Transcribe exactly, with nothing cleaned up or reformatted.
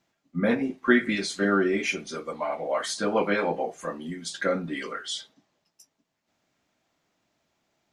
Many previous variations of the model are still available from used gun dealers.